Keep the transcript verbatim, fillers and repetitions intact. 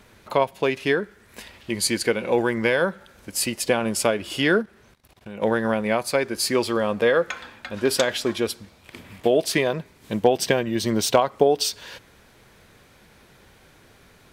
off plate here. You can see it's got an O-ring there that seats down inside here, and an O-ring around the outside that seals around there. And this actually just bolts in and bolts down using the stock bolts.